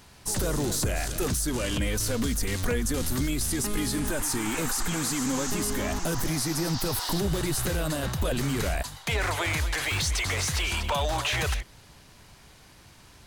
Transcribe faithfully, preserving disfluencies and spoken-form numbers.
Старуса. Танцевальное событие пройдет вместе с презентацией эксклюзивного диска от резидентов клуба-ресторана «Пальмира». Первые двести гостей получат